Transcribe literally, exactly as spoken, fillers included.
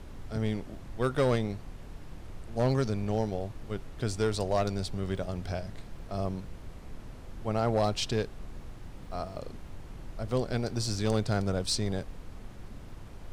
I mean, we're going longer than normal because there's a lot in this movie to unpack. Um, when I watched it, uh, I've only, and this is the only time that I've seen it,